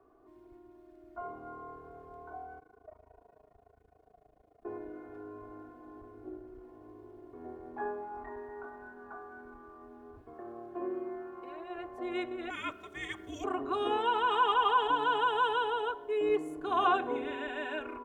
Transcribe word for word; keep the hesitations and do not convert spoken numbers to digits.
Пурга, исковер,